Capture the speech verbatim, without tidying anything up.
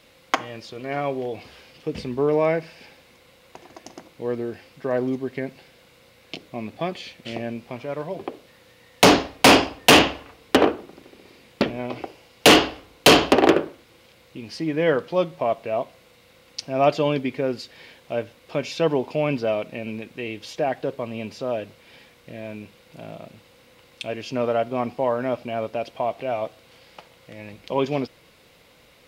And so now we'll put some Burlife or their dry lubricant on the punch and punch out our hole. Now you can see there a plug popped out. Now that's only because I've punched several coins out and they've stacked up on the inside, and uh, I just know that I've gone far enough now that that's popped out, and I always want to